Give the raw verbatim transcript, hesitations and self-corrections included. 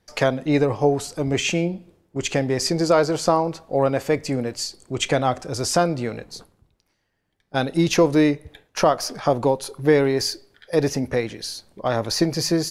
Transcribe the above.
can either host a machine, which can be a synthesizer sound, or an effect unit, which can act as a send unit. And each of the tracks have got various editing pages. I have a synthesis,